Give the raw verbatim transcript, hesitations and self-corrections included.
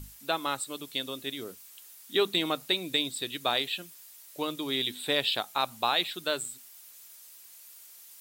da máxima do candle anterior. E eu tenho uma tendência de baixa quando ele fecha abaixo das